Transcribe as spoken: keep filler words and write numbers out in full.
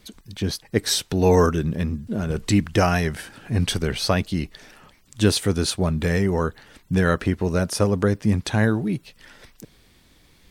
just explored and, and uh, a deep dive into their psyche just for this one day, or there are people that celebrate the entire week.